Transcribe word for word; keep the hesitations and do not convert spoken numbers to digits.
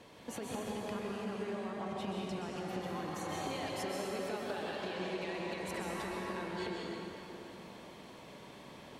It's like holding kind of a real opportunity to like get the points. Yeah, absolutely. We felt that at the end of the game against Carlton. Um,